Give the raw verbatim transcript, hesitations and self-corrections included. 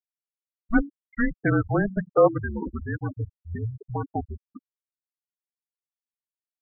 This street in Atlantic Avenue of the neighborhood named the Purple District.